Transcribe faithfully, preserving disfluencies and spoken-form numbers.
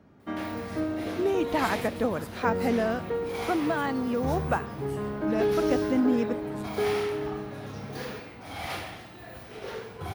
นี่ถ้ากระโดดคาเพลอประมาณโยบะและปกตินี้